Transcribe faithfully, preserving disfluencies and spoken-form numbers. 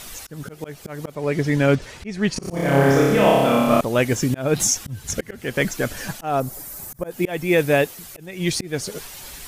Tim Cook likes to talk about the legacy nodes. He's reached the point now where he's like, y'all know about the legacy nodes. It's like, okay, thanks, Tim. Um, but the idea that, and you see this